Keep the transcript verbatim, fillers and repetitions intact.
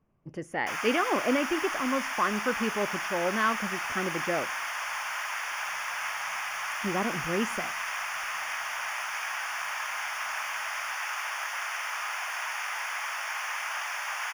to say. They don't. And I think it's almost fun for people to troll now because it's kind of a joke. You got to embrace it.